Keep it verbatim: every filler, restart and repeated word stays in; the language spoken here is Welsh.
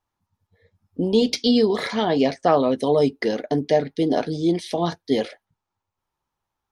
Nid yw rhai ardaloedd o Loegr yn derbyn yr un ffoadur.